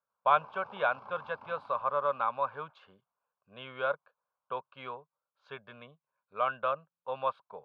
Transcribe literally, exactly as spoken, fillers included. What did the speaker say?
ପାଞ୍ଚଟି ଆନ୍ତର୍ଜାତୀୟ ସହରର ନାମ ହେଉଛି ନ୍ୟୁୟର୍କ, ଟୋକିଓ, ସିଡନୀ, ଲଣ୍ଡନ ଓ ମସ୍କୋ।